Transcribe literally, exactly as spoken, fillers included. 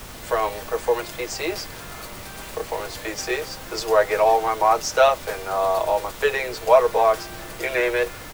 from Performance P Cs. Performance P Cs. This is where I get all my mod stuff and uh, all my fittings, water blocks, you name it.